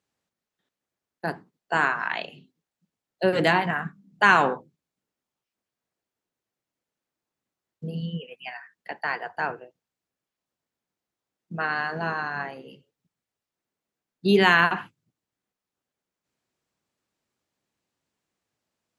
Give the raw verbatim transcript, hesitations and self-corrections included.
กระต่ายเออได้นะเต่านี่เป็นไงล่ะกระต่ายแล้วเต่าเลยม้าลายยีราฟ